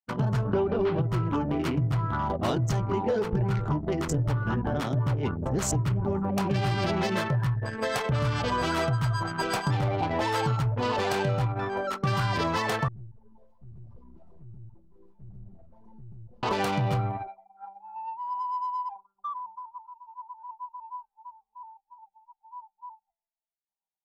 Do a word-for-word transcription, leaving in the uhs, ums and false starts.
لو لو مطيرني أنتك قبريكم بيتفقنا تسكنوني